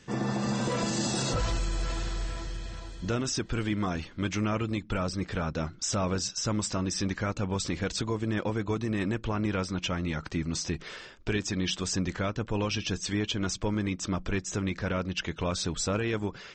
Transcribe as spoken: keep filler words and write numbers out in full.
Danas je prvi maj, međunarodni praznik rada. Savez samostalnih sindikata Bosne i Hercegovine ove godine ne planira značajnije aktivnosti. Predsjedništvo sindikata položit će cvijeće na spomenicima predstavnika radničke klase u Sarajevu